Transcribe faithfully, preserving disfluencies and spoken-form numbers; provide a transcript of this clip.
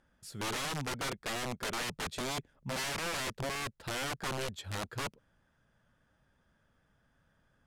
વિરામ વગર કામ કર્યા પછી મારો આત્મા થાક અને ઝાંખપ